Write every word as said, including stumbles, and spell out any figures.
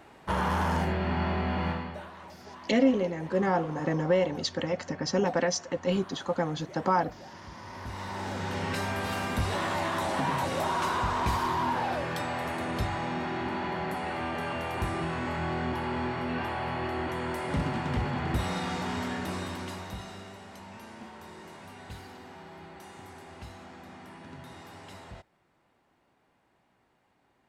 Eriline on kõnealune renoveerimisprojekt aga sellepärast, et ehituskogemuseta paar